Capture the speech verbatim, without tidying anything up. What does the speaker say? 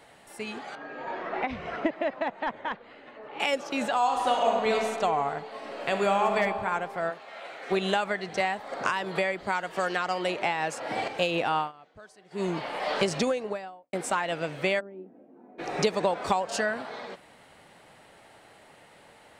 See? And she's also a real star, and we're all very proud of her. We love her to death. I'm very proud of her, not only as a uh, person who is doing well inside of a very difficult culture,